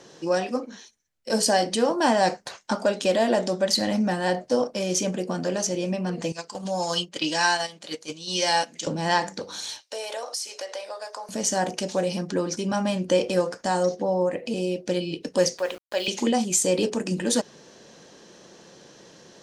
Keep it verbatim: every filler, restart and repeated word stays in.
o algo. O sea, yo me adapto a cualquiera de las dos versiones, me adapto eh, siempre y cuando la serie me mantenga como intrigada, entretenida, yo me adapto. Pero sí te tengo que confesar que, por ejemplo, últimamente he optado por, eh, peli- pues, por películas y series, porque incluso